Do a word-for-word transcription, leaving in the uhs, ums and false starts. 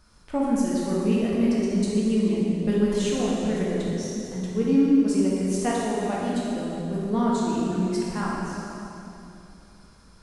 Provinces were readmitted into the Union, but with short privileges, and William was elected stadtholder by each of them with largely increased powers.